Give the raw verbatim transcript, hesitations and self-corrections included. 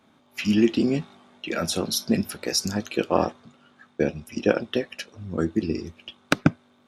Viele Dinge, die ansonsten in Vergessenheit geraten, werden wiederentdeckt und neu belebt.